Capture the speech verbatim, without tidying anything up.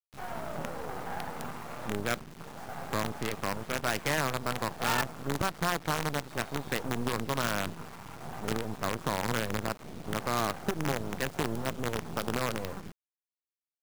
ดูครับกองเสียของกระต่ายแก้วกำลังกอกกลางดูภาพช้าครั้งนะครับจากลูกเตะมุมโยนเข้ามาในวงเสาสองเลยนะครับแล้วก็ขึ้นมงแกสูงครับโนสตาบิโลเนี่ย